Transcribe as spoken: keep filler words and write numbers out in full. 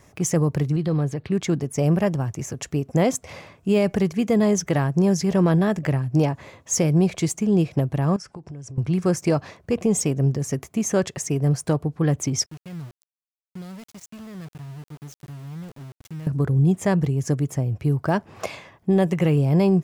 ki se bo predvidoma zaključil decembra dva tisoč petnajst, je predvidena izgradnja oziroma nadgradnja sedmih čistilnih naprav s skupno zmogljivostjo petinsedemdeset tisoč sedemsto populacijskih enot. Nove čistilne naprave bodo zgrajene v občinah Borovnica, Brezovica in Pivka, nadgrajene in